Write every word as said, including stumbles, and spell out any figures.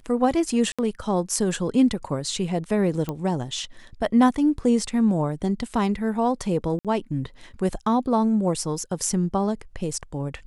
For what is usually called social intercourse she had very little relish, but nothing pleased her more than to find her hall table whitened with oblong morsels of symbolic pasteboard.